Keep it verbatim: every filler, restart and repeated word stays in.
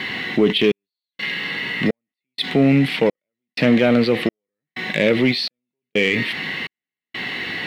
which is one teaspoon for ten gallons of water every single day.